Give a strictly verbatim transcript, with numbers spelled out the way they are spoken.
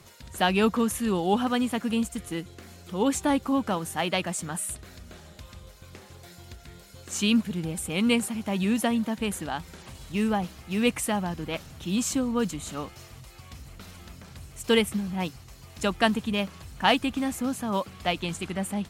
作業工数を大幅に削減しつつ通したい効果を最大化します。シンプルで洗練されたユーザーインターフェースは ユーアイ・ユーエックス アワードで金賞を受賞。ストレスのない直感的で快適な操作を体験してください。